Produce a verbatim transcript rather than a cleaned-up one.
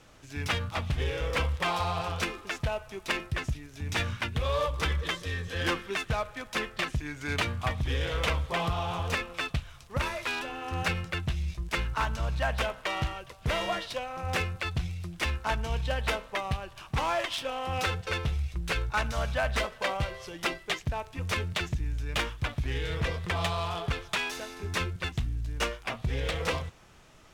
A pair of balls. Stop your criticism. No criticism. You fi stop your criticism. A pair of balls. Right shot. I know Jaja fault. Flower shot. I know Jaja fault. Oil shot. I know Jaja fault. So you fi stop your criticism. A pair of balls. Stop your criticism. A pair of